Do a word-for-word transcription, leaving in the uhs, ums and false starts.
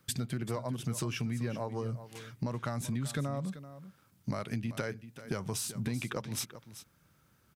is natuurlijk wel anders met social media en alle Marokkaanse nieuwskanalen. Maar in die tijd ja, was denk ik Atlas